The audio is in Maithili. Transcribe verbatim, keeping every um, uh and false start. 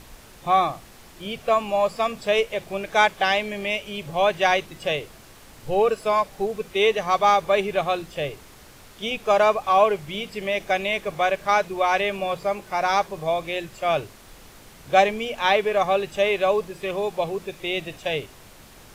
हाँ, ई तऽ मौसम छै, एखुनका टाइममे ई भऽ जाइत छै। भोरसँ खूब तेज हवा बहि रहल छै। की करब, आओर बीचमे कनेक बरखा दुआरे मौसम खराप भऽ गेल छल। गर्मी आबि रहल छै, रौद सेहो बहुत तेज छै।